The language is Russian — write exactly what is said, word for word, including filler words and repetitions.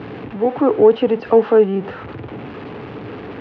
буквы очередь алфавит